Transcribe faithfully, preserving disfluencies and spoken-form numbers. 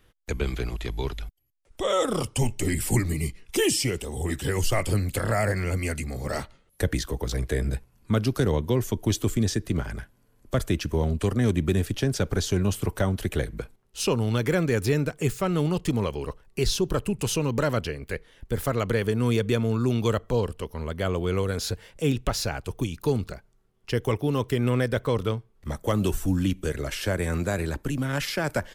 e benvenuti a bordo. Per tutti i fulmini, chi siete voi che osate entrare nella mia dimora? Capisco cosa intende, ma giocherò a golf questo fine settimana. Partecipo a un torneo di beneficenza presso il nostro country club. Sono una grande azienda e fanno un ottimo lavoro e soprattutto sono brava gente. Per farla breve, noi abbiamo un lungo rapporto con la Galloway Lawrence e il passato qui conta. C'è qualcuno che non è d'accordo? Ma quando fu lì per lasciare andare la prima asciata,